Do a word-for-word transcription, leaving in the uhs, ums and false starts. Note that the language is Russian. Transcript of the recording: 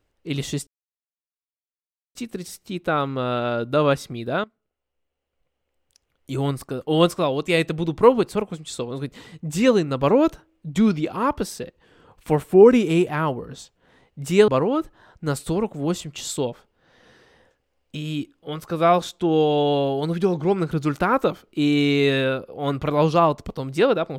или шести тридцати там э, до восьми, да? И он сказал, он сказал, вот я это буду пробовать сорок восемь часов. Он говорит, делай наоборот, do the opposite for forty-eight hours. Делай наоборот на сорок восемь часов. И он сказал, что он увидел огромных результатов, и он продолжал это потом делать, да, потому